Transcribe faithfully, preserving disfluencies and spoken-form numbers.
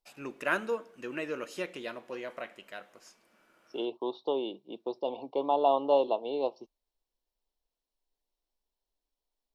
lucrando de una ideología que ya no podía practicar, pues. Sí, justo, y, y pues también qué mala onda de la amiga, sí.